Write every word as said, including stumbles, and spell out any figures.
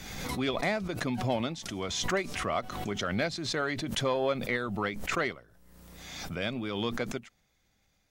We'll add the components to a straight truck, which are necessary to tow an air brake trailer. Then we'll look at the